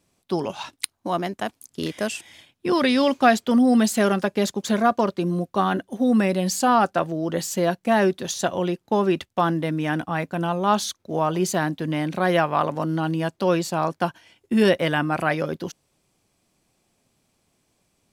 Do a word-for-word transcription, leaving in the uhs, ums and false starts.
tuloa. Huomenta, kiitos. Juuri julkaistun huumeseurantakeskuksen raportin mukaan huumeiden saatavuudessa ja käytössä oli covid-pandemian aikana laskua lisääntyneen rajavalvonnan ja toisaalta yöelämärajoitus.